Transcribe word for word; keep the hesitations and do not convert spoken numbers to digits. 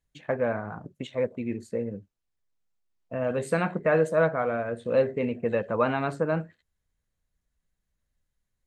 مفيش حاجة مفيش حاجة بتيجي بالسهل. آه بس أنا كنت عايز أسألك على سؤال تاني كده. طب أنا مثلا